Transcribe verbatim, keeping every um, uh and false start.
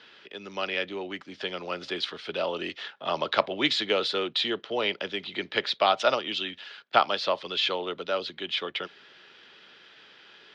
in the money. I do a weekly thing on Wednesdays for Fidelity um, a couple weeks ago. So to your point, I think you can pick spots. I don't usually pat myself on the shoulder, but that was a good short term